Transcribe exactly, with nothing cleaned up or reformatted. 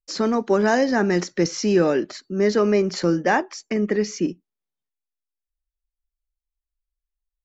són oposades amb els pecíols més o menys soldats entre si.